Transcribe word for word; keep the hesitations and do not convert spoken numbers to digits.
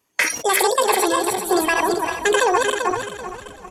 Las críticas profesionales, sin embargo, han catalogado